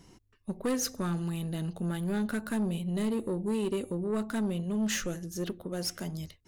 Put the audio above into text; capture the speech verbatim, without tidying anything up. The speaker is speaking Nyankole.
Okwezi kwa mwenda nikumanywa nka Kame nari obwire obu Wakame n'omushwa zirikuba zikanyire.